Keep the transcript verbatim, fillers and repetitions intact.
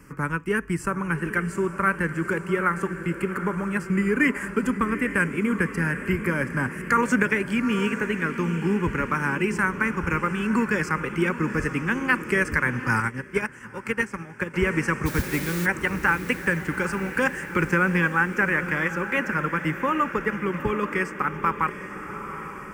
banget ya, bisa menghasilkan sutra dan juga dia langsung bikin kepompongnya sendiri. Lucu banget ya, dan ini udah jadi guys. Nah kalau sudah kayak gini kita tinggal tunggu beberapa hari sampai beberapa minggu guys, sampai dia berubah jadi ngengat guys. Keren banget ya. Oke deh, semoga dia bisa berubah jadi ngengat yang cantik dan juga semoga berjalan dengan lancar ya guys. Oke, jangan lupa di follow buat yang belum follow guys, tanpa part